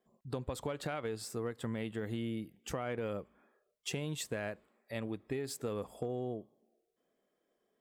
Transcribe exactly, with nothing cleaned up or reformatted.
Don Pascual Chavez, the rector major, he tried to change that. And with this, the whole